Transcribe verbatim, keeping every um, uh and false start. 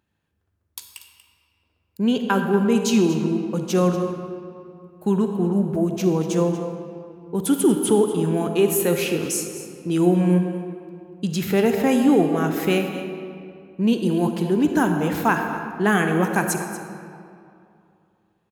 ní aago méjì òru ọjọ́rú kùrukùru bo ojú ọjọ́, òtútù tó ìwọ̀n eight celsius ni ó mú. Ìjì fẹ́rẹ́fẹ́ yóò máa fẹ́ ní ìwọ̀n kìlómítà mẹ́fà láàrin wákàtí kan.